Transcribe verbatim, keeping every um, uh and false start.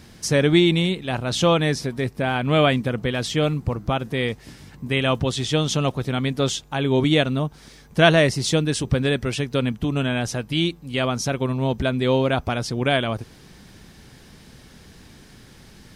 Servini, las razones de esta nueva interpelación por parte de la oposición son los cuestionamientos al gobierno tras la decisión de suspender el proyecto Neptuno en Arasatí y avanzar con un nuevo plan de obras para asegurar el abastecimiento.